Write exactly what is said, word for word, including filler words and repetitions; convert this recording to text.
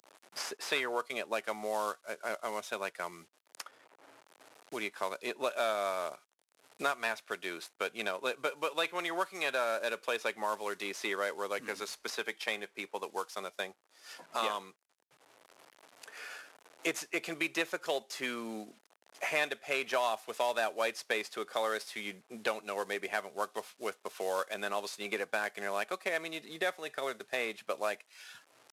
say you're working at like a more, I, I want to say like, um, what do you call it? It uh, not mass produced, but you know, but but like when you're working at a at a place like Marvel or D C, right, where like mm-hmm. there's a specific chain of people that works on a thing. Um, yeah. It's it can be difficult to hand a page off with all that white space to a colorist who you don't know or maybe haven't worked bef- with before, and then all of a sudden you get it back and you're like, okay, I mean, you, you definitely colored the page, but like,